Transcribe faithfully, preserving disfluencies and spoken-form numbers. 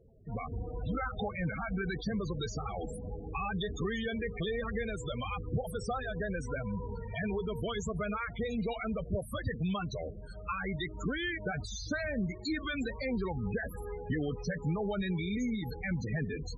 But therefore inhabit the chambers of the south. I decree and declare against them. I prophesy against them. And with the voice of an archangel and the prophetic mantle, I decree that send even the angel of death. He will take no one and leave empty-handed.